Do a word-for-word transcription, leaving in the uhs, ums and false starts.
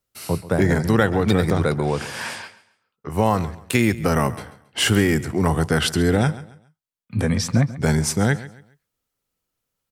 Ott benne. Igen, durák volt. Mindenki durákban volt. Van két darab svéd unokatestvére. Dennisnek. Dennisnek.